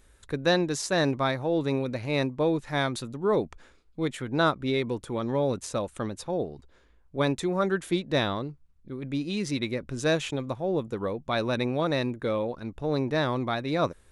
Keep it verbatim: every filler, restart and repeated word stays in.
could then descend by holding with the hand both halves of the rope, which would not be able to unroll itself from its hold. When two hundred feet down, it would be easy to get possession of the whole of the rope by letting one end go and pulling down by the other.